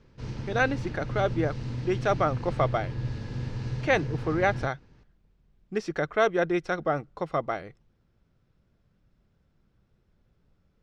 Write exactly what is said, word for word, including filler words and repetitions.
Hwɛ na ne sikakorabea data bank kɔfa ban. Ken Ofori-Atta, ne sikakorabea data bank kɔfa ban.